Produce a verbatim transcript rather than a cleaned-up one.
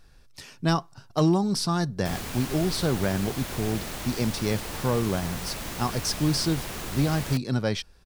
Now, alongside that, we also ran what we called the M T F Pro Labs, our exclusive V I P innovation.